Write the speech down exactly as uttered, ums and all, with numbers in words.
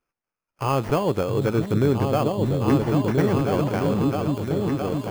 Ozoldo, that is the moon development.